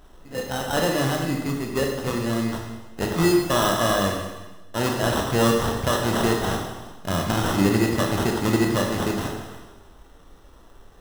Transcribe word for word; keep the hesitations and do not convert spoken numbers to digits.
I don't know how many people get to them. If you, uh, uh, I mean, that's good, partnerships, uh, limited partnerships, limited partnerships.